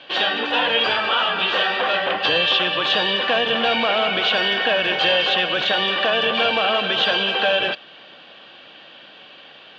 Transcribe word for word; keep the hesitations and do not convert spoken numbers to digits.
Shankar Namami Shankar, Jai Shiv Shankar Namami Shankar, Jai Shiv Shankar Namami Shankar.